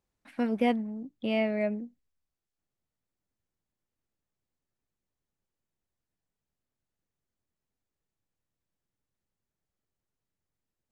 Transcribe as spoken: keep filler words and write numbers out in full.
فبجد يا بجد.